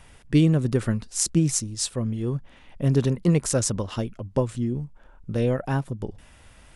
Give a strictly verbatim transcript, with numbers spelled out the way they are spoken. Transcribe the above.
Being of a different species from you, and at an inaccessible height above you, they are affable.